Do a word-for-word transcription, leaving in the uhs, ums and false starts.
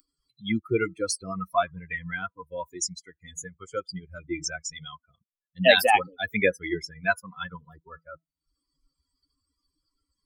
you could have just done a five-minute AMRAP of all facing strict handstand push-ups, and you would have the exact same outcome. And that's exactly. what I think that's what you're saying. That's when I don't like workouts.